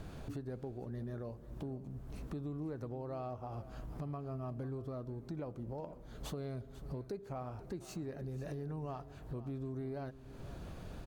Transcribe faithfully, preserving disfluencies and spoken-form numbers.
ဖြစ်တဲ့ပုံကိုအနေနဲ့တော့သူပြည်သူလူရဲ့သဘောထားဟာမမှန်ကန်ကန်ဘယ်လိုဆိုတာသူသိလောက်ပြီပေါ့ဆိုရင်ဟိုတိတ်ခါတိတ်ရှိတဲ့အနေနဲ့အရင်တော့ကဟိုပြည်သူတွေက